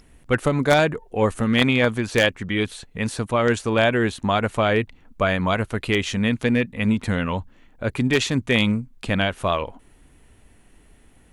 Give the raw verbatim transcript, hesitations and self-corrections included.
but from God or from any of his attributes, insofar as the latter is modified by a modification infinite and eternal, a conditioned thing cannot follow.